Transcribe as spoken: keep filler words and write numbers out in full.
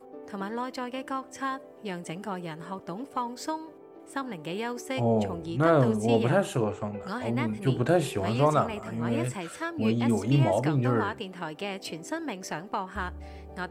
同埋內在嘅覺察，讓整個人學懂放鬆，心靈嘅休息，哦、從而得到滋養。我不太適合雙打，我係 Natalie， 就不太喜歡雙打，因為我有一毛病，就是我有一毛病，就是。S B S 廣東話電台嘅全新冥想播客。